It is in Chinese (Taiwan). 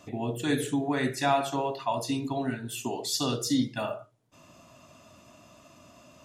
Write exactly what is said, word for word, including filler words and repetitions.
美国最初为加州淘金工人所设计的。